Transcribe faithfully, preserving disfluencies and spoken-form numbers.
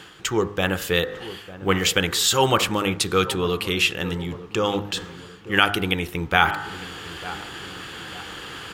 tour benefit when you're spending so much money to go to a location and then you don't, you're not getting anything back?